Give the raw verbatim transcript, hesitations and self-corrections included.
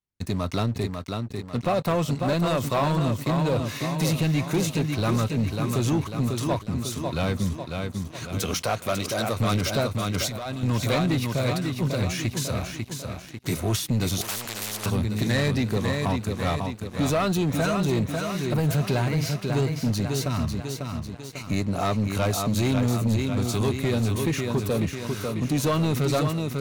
Im Atlantik, im Atlantik, ein paar tausend Männer, Frauen und Kinder, die sich an die Küste klammerten, versuchten, trocken zu bleiben. Unsere Stadt war nicht einfach nur eine Stadt, sie war eine Notwendigkeit und ein Schicksal. Wir wussten, dass es gnädigere Orte gab. Wir sahen sie im Fernsehen, aber im Vergleich wirkten sie zahm. Jeden Abend kreisten Seemöwen mit zurückkehrenden Fischkuttern und die Sonne versank